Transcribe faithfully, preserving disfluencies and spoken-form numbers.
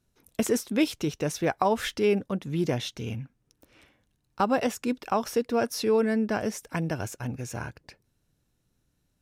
Es ist wichtig, dass wir aufstehen und widerstehen. Aber es gibt auch Situationen, da ist anderes angesagt.